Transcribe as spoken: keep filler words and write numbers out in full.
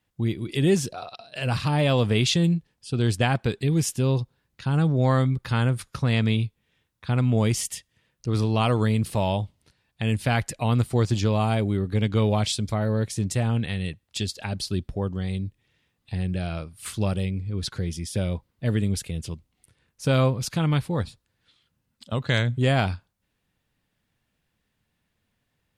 we, we it is uh, at a high elevation, so there's that, but it was still kind of warm, kind of clammy, kind of moist. There was a lot of rainfall. And in fact, on the fourth of July, we were going to go watch some fireworks in town, and it just absolutely poured rain and uh, flooding. It was crazy. So everything was canceled. So it's kind of my fourth. Okay. Yeah.